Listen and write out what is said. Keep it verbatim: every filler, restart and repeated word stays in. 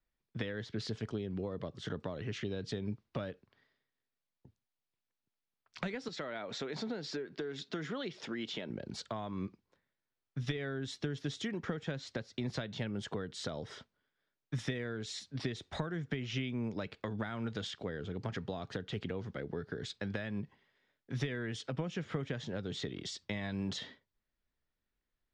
there specifically and more about the sort of broader history that's in. But I guess let's start out. So in sometimes there, there's there's really three Tiananmens. Um, there's there's the student protest that's inside Tiananmen Square itself. There's this part of Beijing, like around the squares, like a bunch of blocks that are taken over by workers. And then there's a bunch of protests in other cities. And